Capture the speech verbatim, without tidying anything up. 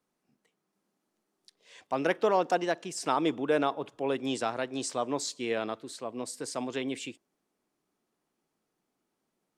Pan rektor ale tady taky s námi bude na odpolední zahradní slavnosti a na tu slavnost jste samozřejmě všichni